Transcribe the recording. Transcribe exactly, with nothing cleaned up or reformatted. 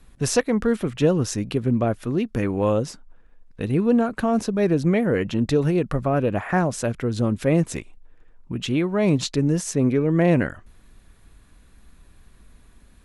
The second proof of jealousy given by Felipe was that he would not consummate his marriage until he had provided a house after his own fancy, which he arranged in this singular manner.